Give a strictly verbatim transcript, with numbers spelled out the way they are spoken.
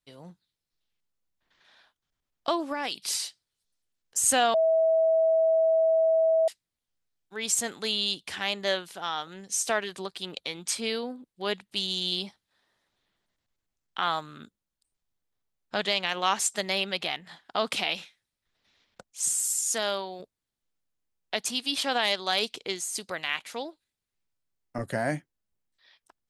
you. Oh, right. So recently kind of um started looking into would be um oh dang, I lost the name again. Okay. So a T V show that I like is Supernatural. Okay.